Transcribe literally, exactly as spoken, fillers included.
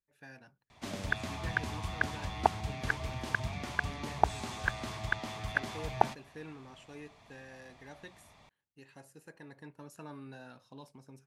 فعلًا، مش مجهّز مثلًا بقى إيه الaudience مش مجهّز ال الخلفية بتاعة الفيلم مع شوية graphics يحسّسك إنّك أنت مثلًا خلاص مثلًا